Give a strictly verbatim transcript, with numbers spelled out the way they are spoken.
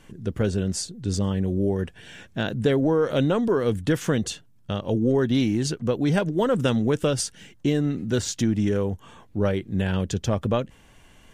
the President's Design Award. Uh, there were a number of different uh, awardees, but we have one of them with us in the studio right now to talk about.